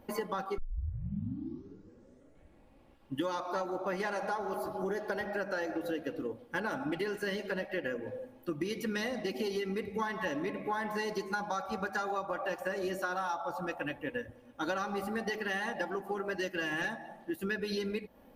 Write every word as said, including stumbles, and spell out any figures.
से बाकी जो आपका वो पहिया रहता है वो पूरे कनेक्ट रहता है एक दूसरे के थ्रू, है ना, मिडिल से ही कनेक्टेड है वो। तो बीच में देखिए ये मिड पॉइंट है, मिड पॉइंट से जितना बाकी बचा हुआ वर्टेक्स है ये सारा आपस में कनेक्टेड है। अगर हम इसमें देख रहे हैं डब्ल्यू फोर में देख रहे हैं तो इसमें भी ये मिड